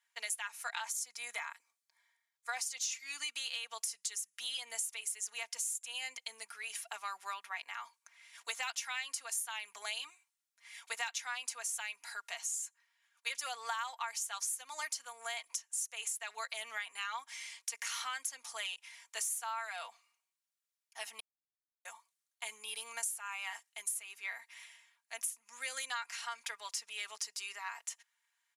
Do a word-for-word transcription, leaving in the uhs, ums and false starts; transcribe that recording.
then is that for us to do that. For us to truly be able to just be in this space is we have to stand in the grief of our world right now without trying to assign blame, without trying to assign purpose. We have to allow ourselves, similar to the Lent space that we're in right now, to contemplate the sorrow of needing you and needing Messiah and Savior. It's really not comfortable to be able to do that.